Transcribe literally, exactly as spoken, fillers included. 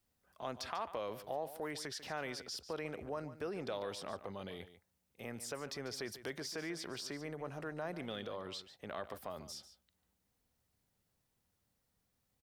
on top of all forty-six counties splitting one billion dollars in ARPA money, and seventeen of the state's biggest cities receiving one hundred ninety million dollars in ARPA funds.